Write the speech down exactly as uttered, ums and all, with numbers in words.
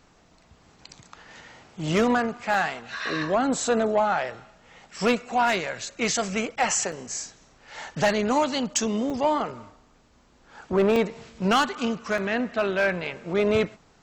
Humankind, once in a while, requires, is of the essence, that in order to move on, we need not incremental learning, we need